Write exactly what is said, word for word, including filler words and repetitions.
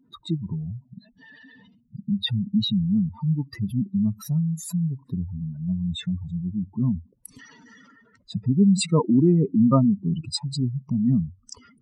특집으로 이천이십이 년 한국 대중음악상 수상곡들을 한번 만나보는 시간 가져보고 있고요. 자, 백예린 씨가 올해 음반을 또 이렇게 차지했다면